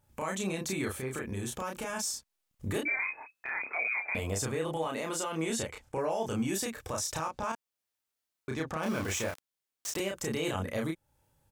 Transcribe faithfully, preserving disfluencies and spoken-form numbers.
Barging into your favorite news podcasts? Good is available on Amazon Music for all the music plus top pod with your Prime membership. Stay up to date on every